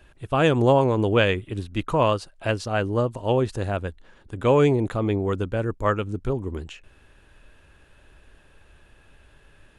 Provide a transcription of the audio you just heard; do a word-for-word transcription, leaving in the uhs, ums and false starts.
If I am long on the way, it is because, as I love always to have it, the going and coming were the better part of the pilgrimage.